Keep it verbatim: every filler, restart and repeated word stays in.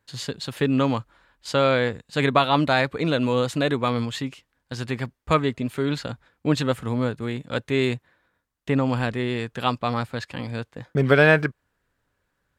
så, så fedt et nummer, så, øh, så kan det bare ramme dig på en eller anden måde, og sådan er det jo bare med musik. Altså, det kan påvirke dine følelser, uanset hvad for et humør du er i, og det, det nummer her, det, det ramte bare mig første gang, jeg hørte det. Men hvordan er det